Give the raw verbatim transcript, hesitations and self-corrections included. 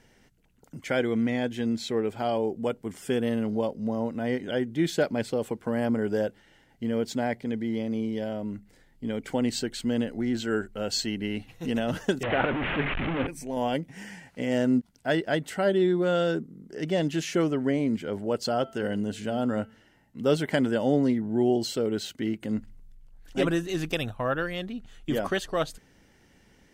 try to imagine sort of how what would fit in and what won't. And I, I do set myself a parameter that, you know, it's not going to be any, um, you know, twenty-six minute Weezer uh, C D. You know, it's yeah. got to be sixty minutes long. And I, I try to, uh, again, just show the range of what's out there in this genre. Those are kind of the only rules, so to speak. And yeah, I, but is, is it getting harder, Andy? You've yeah. crisscrossed